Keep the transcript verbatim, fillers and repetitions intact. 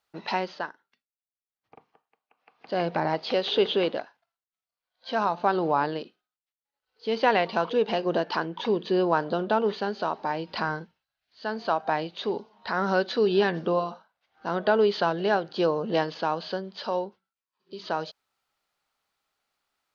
拍散，再把它切碎碎的，切好放入碗里。接下来调醉排骨的糖醋汁，碗中倒入三勺白糖、三勺白醋，糖和醋一样多，然后倒入一勺料酒、两勺生抽、一勺